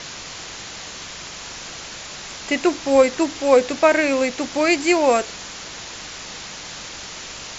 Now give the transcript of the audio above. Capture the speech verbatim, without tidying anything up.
Ты тупой, тупой, тупорылый, тупой идиот.